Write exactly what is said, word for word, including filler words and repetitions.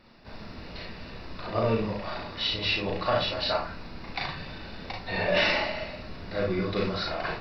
川の湯の新酒を缶しました。えー、だいぶ酔うとりますから